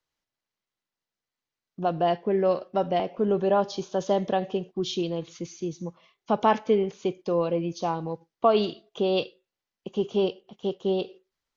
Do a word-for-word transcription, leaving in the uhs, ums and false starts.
Vabbè, quello, vabbè, quello però ci sta sempre anche in cucina il sessismo, fa parte del settore, diciamo. Poi che, che, che, che, che